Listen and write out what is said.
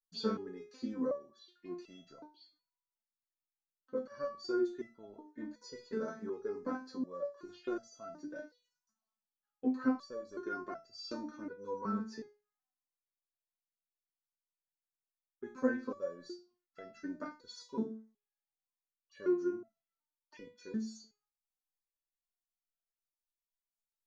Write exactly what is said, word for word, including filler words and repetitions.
so many key roles in key jobs. But perhaps those people in particular who are going back to work for the first time today, or perhaps those who are going back to some kind of normality. We pray for those venturing back to school, children, teachers,